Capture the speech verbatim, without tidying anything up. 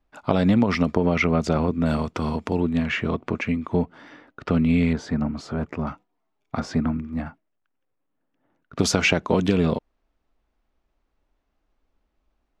Ale nemožno považovať za hodného toho poludňajšieho odpočinku, kto nie je synom svetla a synom dňa. Kto sa však oddelil